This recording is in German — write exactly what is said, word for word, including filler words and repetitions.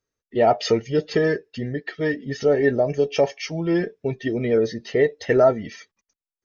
Er absolvierte die Mikwe Israel Landwirtschaftsschule und die Universität Tel Aviv.